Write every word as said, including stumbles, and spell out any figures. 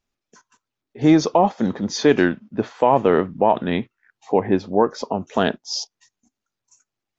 He is often considered the "father of botany" for his works on plants.